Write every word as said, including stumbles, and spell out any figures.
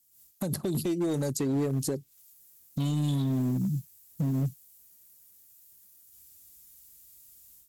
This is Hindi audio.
तो यही होना चाहिए हम सब। हम्म हम्म